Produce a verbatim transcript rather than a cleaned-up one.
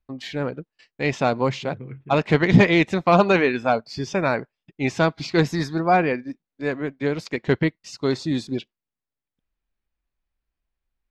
Bunu düşünemedim. Neyse abi boş ver. Okey. Arada köpekle eğitim falan da veririz abi. Düşünsene abi. İnsan psikolojisi yüz bir var ya. di- di- Diyoruz ki köpek psikolojisi yüz bir.